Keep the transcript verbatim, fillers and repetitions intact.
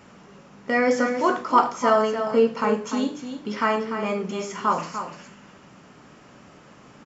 There is a food court selling Kueh Pie Tee behind Mandy's house.